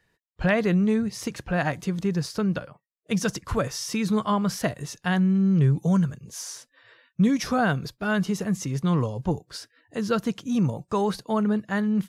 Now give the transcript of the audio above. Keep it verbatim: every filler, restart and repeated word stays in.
Played a new six player activity The Sundial, exotic quests, seasonal armor sets, and new ornaments. New triumphs, bounties and seasonal lore books, exotic emote, ghost ornament and